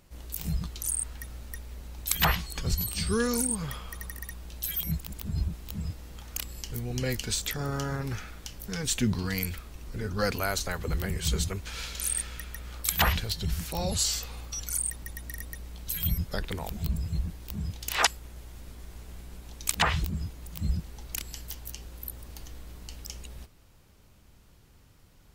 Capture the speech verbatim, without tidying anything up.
Test true. We will make this turn. Let's do green. I did red last time for the menu system. Tested false. Back to normal.